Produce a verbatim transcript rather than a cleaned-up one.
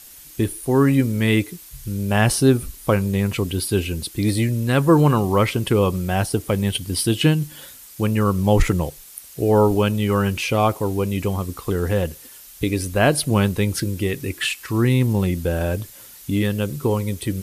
before you make massive financial decisions, because you never want to rush into a massive financial decision when you're emotional or when you're in shock or when you don't have a clear head, because that's when things can get extremely bad. You end up going into